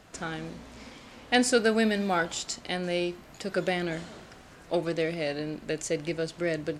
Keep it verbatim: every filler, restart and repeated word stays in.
time. And so the women marched, and they took a banner over their head and that said, "Give us bread." But